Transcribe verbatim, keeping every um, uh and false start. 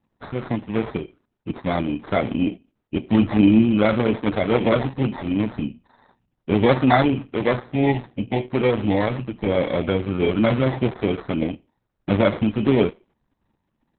controversa ultimamente, sabe? E o pudim leva ao pensar, eu gosto de pudim, assim. Eu gosto mais, eu gosto por, um pouco por osmose, porque é brasileiro, mas as pessoas também. Mas acho muito doce.